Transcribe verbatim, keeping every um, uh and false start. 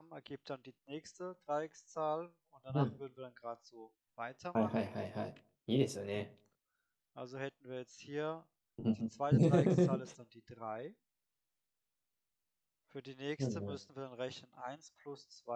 ergibt dann die nächste Dreieckszahl und danach hm. würden wir dann gerade so weitermachen. Hi, hi, hi, hi. いいですよね。Also hätten wir jetzt hier, die zweite Dreieckszahl ist dann die drei. Für die nächste müssen wir dann rechnen eins plus zwei.